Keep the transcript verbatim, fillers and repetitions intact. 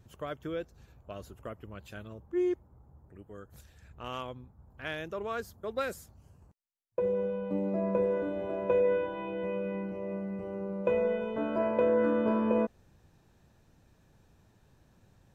subscribe to it. Well, subscribe to my channel. Beep, blooper. Um, and otherwise, God bless.